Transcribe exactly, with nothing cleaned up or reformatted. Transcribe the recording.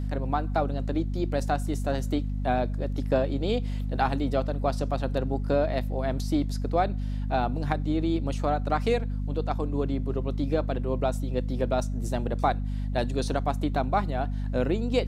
akan memantau dengan teliti prestasi statistik uh, ketika ini, dan ahli jawatankuasa pasaran terbuka F O M C Persekutuan uh, menghadiri mesyuarat terakhir untuk tahun dua ribu dua puluh tiga pada dua belas hingga tiga belas Disember depan. Dan juga sudah pasti tambahnya ringgit